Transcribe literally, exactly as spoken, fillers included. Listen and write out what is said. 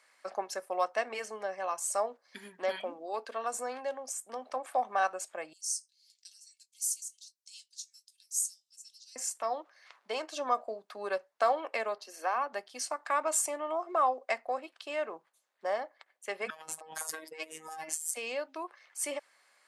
como você falou, até mesmo na relação, uhum. né, com o outro, elas ainda não estão formadas para isso. Elas ainda precisam de tempo de maturação, mas elas já estão dentro de uma cultura tão erotizada que isso acaba sendo normal, é corriqueiro, né? Você vê que eles estão cada vez mais cedo se